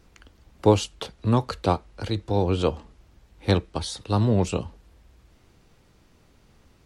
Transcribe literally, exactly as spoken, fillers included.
Post nokta ripozo helpas la muzo.